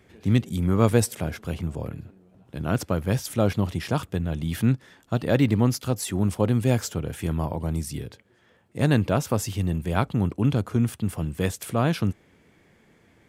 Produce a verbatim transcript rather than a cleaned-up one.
die mit ihm über Westfleisch sprechen wollen. Denn als bei Westfleisch noch die Schlachtbänder liefen, hat er die Demonstration vor dem Werkstor der Firma organisiert. Er nennt das, was sich in den Werken und Unterkünften von Westfleisch und